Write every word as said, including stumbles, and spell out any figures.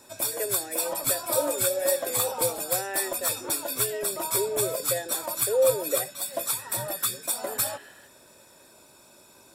Det var ju så oerhört och varmt att man in i denna stund.